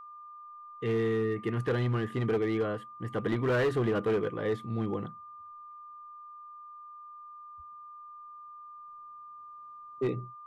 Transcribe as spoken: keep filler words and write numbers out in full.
eh, que no esté ahora mismo en el cine, pero que digas, esta película es obligatorio verla, es muy buena. Sí.